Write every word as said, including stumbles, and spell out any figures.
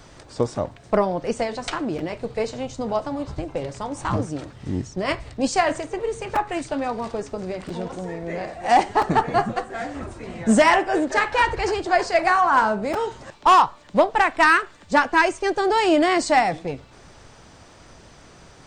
Só sal. Pronto, isso aí eu já sabia, né? Que o peixe a gente não bota muito tempero, é só um salzinho. Isso. Né? Michele, você sempre, sempre aprende também alguma coisa quando vem aqui junto comigo, né? É. Zero cozinha. Tinha quieto que a gente vai chegar lá, viu? Ó, vamos pra cá. Já tá esquentando aí, né, chefe?